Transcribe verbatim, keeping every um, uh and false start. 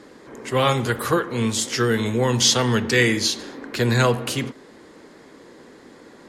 Drawing the curtains during warm summer days can help keep